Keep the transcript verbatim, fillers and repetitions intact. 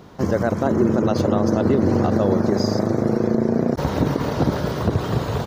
Jakarta International Stadium atau W I S.